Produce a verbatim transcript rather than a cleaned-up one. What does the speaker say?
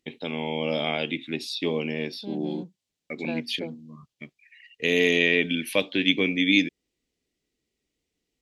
mettano la riflessione sulla Mh-mh. condizione Certo. umana. E il fatto di condividere